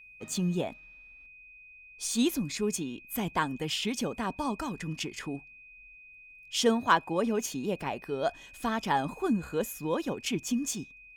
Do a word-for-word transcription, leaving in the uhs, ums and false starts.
经验。习总书记在党的十九大报告中指出，深化国有企业改革，发展混合所有制经济，